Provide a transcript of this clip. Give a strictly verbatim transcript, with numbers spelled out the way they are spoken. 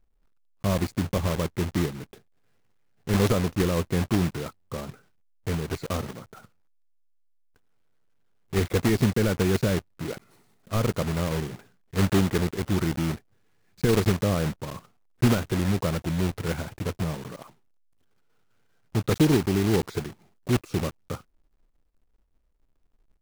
Aavistin pahaa, vaikken tiennyt. En osannut vielä oikein tunteakaan, en edes arvata. Ehkä tiesin pelätä ja säippyä. Arka minä olin. En tunkenut eturiviin. Seurasin taaempaa. Hymähtelin mukana, kun muut rähähtivät nauraa. Mutta suru tuli luokseni, kutsuvatta.